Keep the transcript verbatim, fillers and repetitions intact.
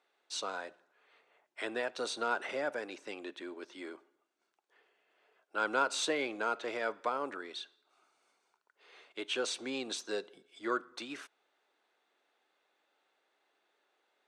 side. And that does not have anything to do with you. Now, I'm not saying not to have boundaries. It just means that your default